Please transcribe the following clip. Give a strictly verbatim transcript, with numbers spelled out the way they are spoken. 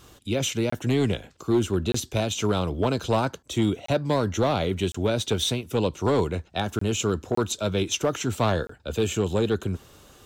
Yesterday afternoon, crews were dispatched around one o'clock to Hebmar Drive, just west of Saint Philip's Road, after initial reports of a structure fire. Officials later confirmed